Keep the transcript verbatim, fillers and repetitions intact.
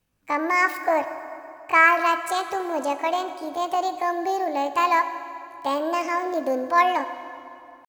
माफ कर, काल रातचे तूं म्हजे कडेन कितें तरी गंभीर उलयतालो तेन्ना हांव न्हिदून पडलो.